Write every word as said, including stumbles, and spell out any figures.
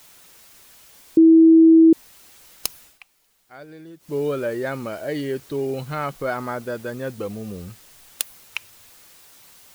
Alilikpowo le yame eye towo hã ƒe amadede nye gbemumu.